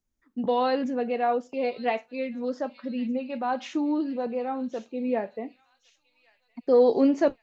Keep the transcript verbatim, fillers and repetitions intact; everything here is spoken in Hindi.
बॉल्स वगैरह, उसके रैकेट, वो सब खरीदने के बाद शूज वगैरह उन सब के भी आते हैं। तो उन सब